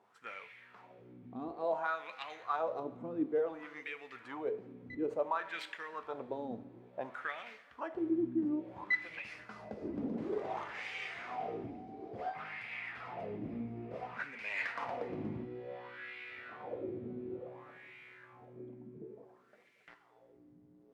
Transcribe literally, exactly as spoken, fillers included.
though. I'll, I'll have, I'll, I'll, I'll probably barely even be able to do it. Yes, I might just curl up in a ball and cry like a little girl. I'm the man.